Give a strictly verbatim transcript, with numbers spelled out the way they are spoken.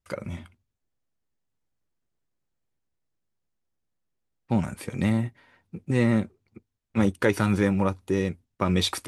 からね。そうなんですよね。で、まあ一回さんぜんえんもらって晩飯食っ